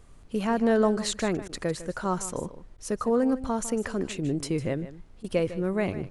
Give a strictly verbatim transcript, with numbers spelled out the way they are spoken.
He had no longer strength to go to the castle, so calling a passing countryman to him, he gave him a ring.